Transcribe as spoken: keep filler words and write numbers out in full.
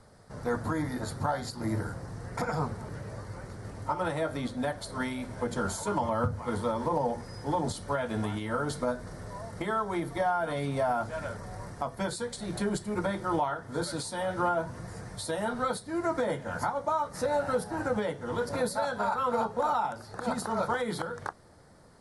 their previous price leader. I'm going to have these next three, which are similar. There's a little, a little spread in the years, but here we've got a uh, a sixty-two Studebaker Lark. This is Sandra Sandra Studebaker. How about Sandra Studebaker? Let's give Sandra a round of applause. She's from Fraser.